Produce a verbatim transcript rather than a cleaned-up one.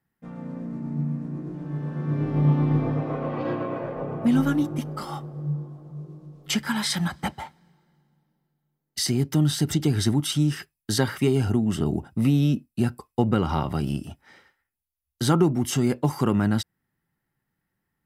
Milovaný Tycho, čekala jsem na tebe. Sieton se při těch zvucích zachvěje hrůzou, ví, jak obelhávají. Za dobu, co je ochromena,